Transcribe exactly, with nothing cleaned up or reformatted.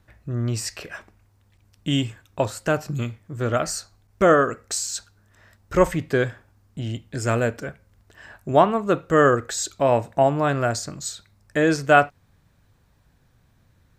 niskie. I ostatni wyraz, perks, profity i zalety. One of the perks of online lessons is that